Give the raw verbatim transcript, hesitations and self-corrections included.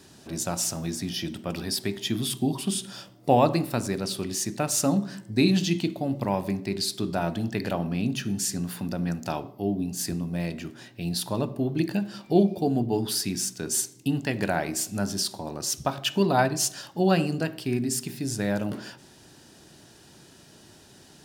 exigido para os respectivos cursos, podem fazer a solicitação desde que comprovem ter estudado integralmente o ensino fundamental ou o ensino médio em escola pública ou como bolsistas integrais nas escolas particulares ou ainda aqueles que fizeram